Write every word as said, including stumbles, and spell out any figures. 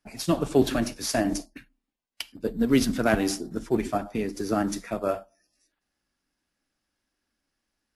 It's not the full twenty percent, but the reason for that is that the forty-five p is designed to cover